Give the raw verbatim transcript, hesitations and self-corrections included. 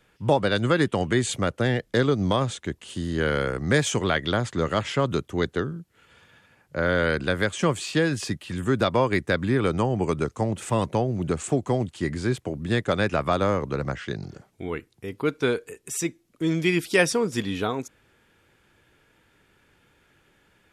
Bon, ben la nouvelle est tombée ce matin. Elon Musk qui euh, met sur la glace le rachat de Twitter. Euh, la version officielle, c'est qu'il veut d'abord établir le nombre de comptes fantômes ou de faux comptes qui existent pour bien connaître la valeur de la machine. Oui. Écoute, euh, c'est une vérification diligente.